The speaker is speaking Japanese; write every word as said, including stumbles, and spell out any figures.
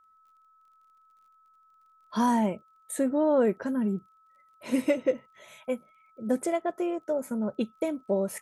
はい。すごい、かなり。え、どちらかというと、そのいってんぽを好